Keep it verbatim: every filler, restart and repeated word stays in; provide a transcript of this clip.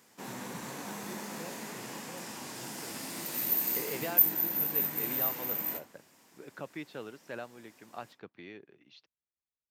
E, evi her türlü çözeriz. Evi yağmalarız zaten. Böyle kapıyı çalarız. Selamünaleyküm, aç kapıyı, işte